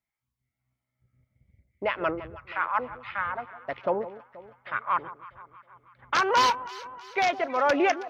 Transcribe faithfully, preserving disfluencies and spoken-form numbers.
nè mình thả on thả đóแต่ chống thả on ăn nó kê chân vào rồi liền